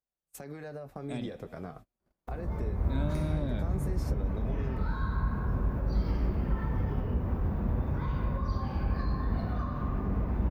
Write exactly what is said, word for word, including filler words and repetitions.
サグラダ・ファミリアとかな、あれって完成したら登れるの。